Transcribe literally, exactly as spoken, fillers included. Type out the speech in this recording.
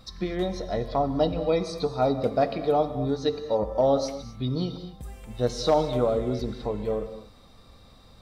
experience, I found many ways to hide the background music or host beneath the song you are using for your